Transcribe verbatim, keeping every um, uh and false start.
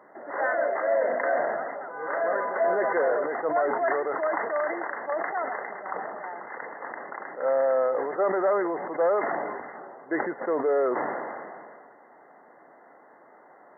Нека майки горе. Уважаеми дами и господа, бих искал да